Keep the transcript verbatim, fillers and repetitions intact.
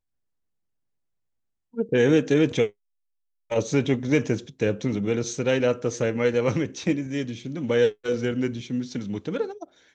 Evet, evet, çok aslında çok güzel tespit de yaptınız. Böyle sırayla hatta saymaya devam edeceğiniz diye düşündüm. Bayağı üzerinde düşünmüşsünüz muhtemelen ama